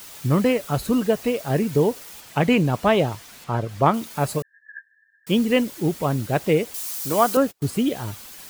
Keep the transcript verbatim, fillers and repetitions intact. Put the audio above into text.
ᱱᱚᱸᱰᱮ ᱟᱹᱥᱩᱞ ᱜᱟᱛᱮ ᱟᱹᱨᱤ ᱫᱚ ᱟᱹᱰᱤ ᱱᱟᱯᱟᱭᱟ ᱟᱨ ᱵᱟᱝ ᱟᱥᱚᱜ ᱤᱧᱨᱮᱱ ᱩᱯᱼᱟᱱ ᱜᱟᱛᱮ ᱱᱚᱣᱟ ᱫᱚᱭ ᱠᱩᱥᱤᱭᱟᱜᱼᱟ ᱾